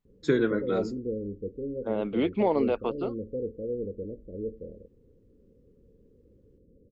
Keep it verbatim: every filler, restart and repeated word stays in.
söylemek lazım. Ee, büyük mü onun deposu?